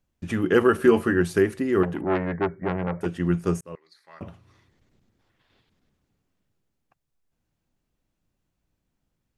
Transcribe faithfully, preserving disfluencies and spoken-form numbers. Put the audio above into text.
Did you ever feel for your safety, or did, were you just young enough that you were just thought it was fun?